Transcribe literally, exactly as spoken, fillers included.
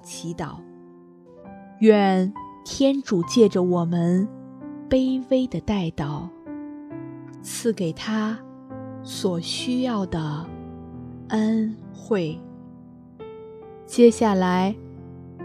祈祷，愿天主借着我们卑微的代祷，赐给他所需要的恩惠。接下来